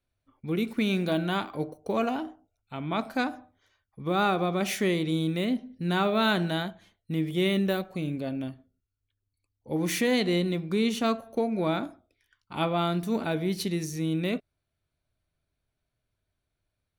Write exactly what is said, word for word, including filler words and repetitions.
burikwingana okukora amaka baaba bashwereine n'abaana nibyenda kwingana. Obushwere nibwija kukorwa abantu abikiriziine